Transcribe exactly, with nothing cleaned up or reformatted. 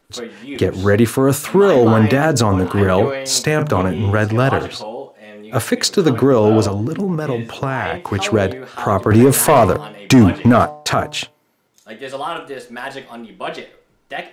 Get ready for a thrill when Dad's on the grill, stamped on it in red letters. Affixed to the grill was a little metal plaque which read, "Property of Father, do not touch." Like, there's a lot of this Magic on the Budget deck